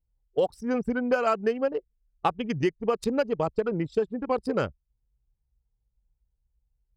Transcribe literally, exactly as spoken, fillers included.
Oxygen cylinder আর নেই মানে? আপনি কি দেখতে পাচ্ছেন না যে বাচ্চাটা নিঃশ্বাস নিতে পারছে না?